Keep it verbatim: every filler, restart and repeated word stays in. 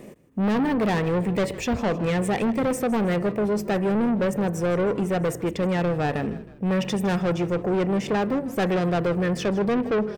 Na nagraniu widać przechodnia zainteresowanego pozostawionym bez nadzoru i zabezpieczenia rowerem. Mężczyzna chodzi wokół jednośladu, zagląda do wnętrza budynku,